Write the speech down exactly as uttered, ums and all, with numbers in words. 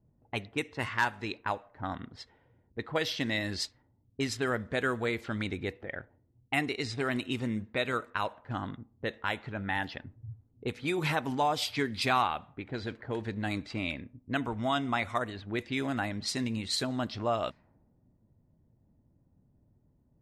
I get to have the outcomes. The question is, is there a better way for me to get there? And is there an even better outcome that I could imagine? If you have lost your job because of COVID nineteen, number one, my heart is with you and I am sending you so much love.